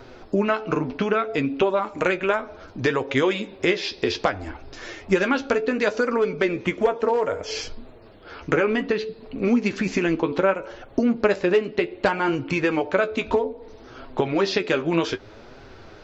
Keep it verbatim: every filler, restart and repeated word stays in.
una ruptura en toda regla de lo que hoy es España. Y además pretende hacerlo en veinticuatro horas. Realmente es muy difícil encontrar un precedente tan antidemocrático como ese que algunos